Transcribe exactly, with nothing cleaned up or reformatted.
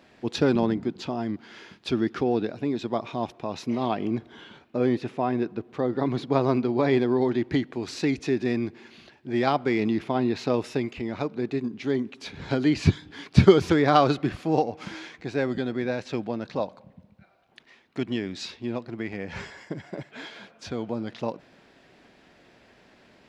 We'll turn on in good time to record it. I think it was about half past nine, only to find that the programme was well underway. There were already people seated in the Abbey, and you find yourself thinking, I hope they didn't drink t- at least two or three hours before, because they were going to be there till one o'clock. Good news, you're not going to be here till one o'clock.